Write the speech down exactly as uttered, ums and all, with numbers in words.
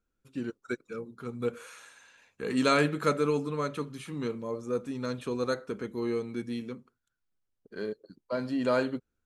geliyor direkt ya bu konuda. Ya ilahi bir kader olduğunu ben çok düşünmüyorum abi. Zaten inanç olarak da pek o yönde değilim. Ee, Bence ilahi bir